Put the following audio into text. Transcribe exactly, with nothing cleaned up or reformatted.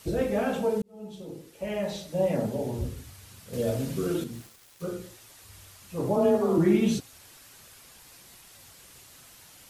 Say, guys, what are you doing so cast down, Lord? Yeah, in prison. But for whatever reason,